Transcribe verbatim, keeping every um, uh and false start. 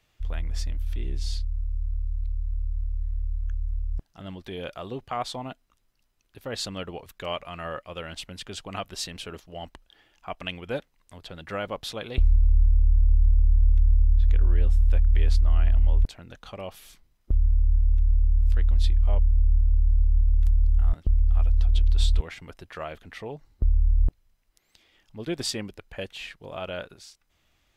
playing the same phase. And then we'll do a, a low pass on it. It's very similar to what we've got on our other instruments, because we're going to have the same sort of womp happening with it. I'll turn the drive up slightly. Just get a real thick bass now, and we'll turn the cutoff frequency up and add a touch of distortion with the drive control. And we'll do the same with the pitch. We'll add a